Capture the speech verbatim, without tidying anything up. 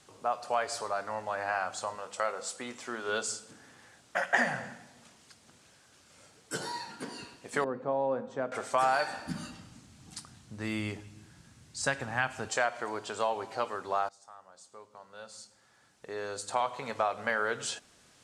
about twice what I normally have, so I'm going to try to speed through this. If you'll recall in chapter five, the second half of the chapter, which is all we covered last time I spoke on this, is talking about marriage.